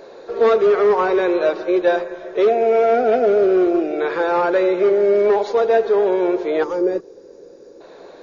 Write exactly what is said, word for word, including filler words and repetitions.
يطلع على الأفئدة إنها عليهم مؤصدة في عمد